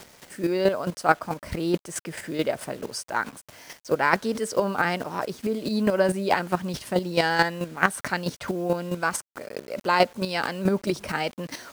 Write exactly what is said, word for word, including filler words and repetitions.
Gefühl, und zwar konkret das Gefühl der Verlustangst. So, da geht es um ein, oh, ich will ihn oder sie einfach nicht verlieren, was kann ich tun, was bleibt mir an Möglichkeiten,